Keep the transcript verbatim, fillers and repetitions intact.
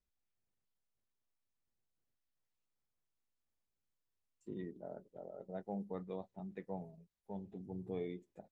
Sí, la verdad, la verdad concuerdo bastante con, con tu punto de vista.